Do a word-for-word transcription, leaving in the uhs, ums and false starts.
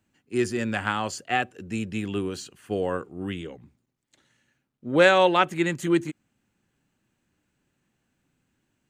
is in the house at the D. Lewis for real. Well, a lot to get into with you.